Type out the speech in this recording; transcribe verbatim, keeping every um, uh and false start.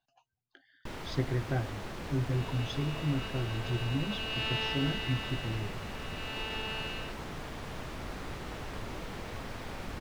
Secretari del Consell Comarcal del Gironès o persona en qui delegue.